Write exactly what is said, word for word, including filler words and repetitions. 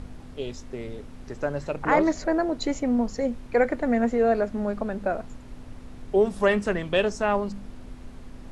este, que está en Star Plus. Ay, me suena muchísimo, sí. Creo que también ha sido de las muy comentadas. Un Friends a la inversa, un